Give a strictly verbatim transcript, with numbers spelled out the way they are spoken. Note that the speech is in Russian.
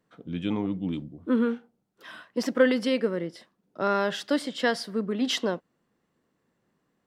ледяную глыбу. Угу. Если про людей говорить, что сейчас вы бы лично